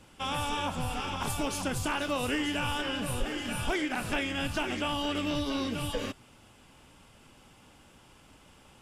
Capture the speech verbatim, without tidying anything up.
از پشت سر بریدن های در خیمه جان جان بود